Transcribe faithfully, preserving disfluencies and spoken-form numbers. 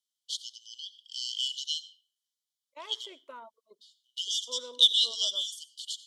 Gerçekten mi? Oralı olarak.